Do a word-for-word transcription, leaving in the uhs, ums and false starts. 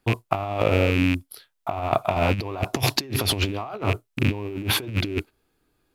À, hem, à à dans la portée de façon générale, dans le fait de